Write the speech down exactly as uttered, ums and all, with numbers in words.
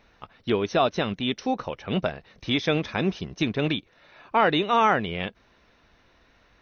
有效降低出口成本，提升产品竞争力。二零二二年。